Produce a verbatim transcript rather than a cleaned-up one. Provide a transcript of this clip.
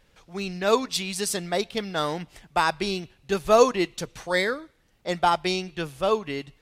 We know Jesus and make him known by being devoted to prayer and by being devoted